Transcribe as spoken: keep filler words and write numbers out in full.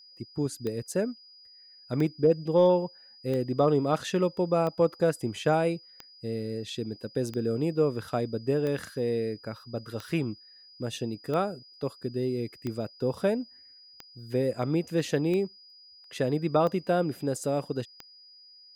טיפוס בעצם. עמית בית דרור, דיברנו עם אח שלו פה בפודקאסט, עם שי, שמטפס בלאונידו וחי בדרך, כך בדרכים, מה שנקרא, תוך כדי כתיבת תוכן. ועמית ושני, כשאני דיברתי איתם לפני עשרה חודשים,